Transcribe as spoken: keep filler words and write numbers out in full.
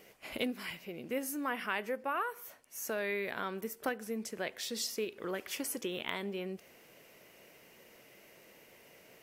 in my opinion. This is my hydro bath. So um, this plugs into electricity, electricity and in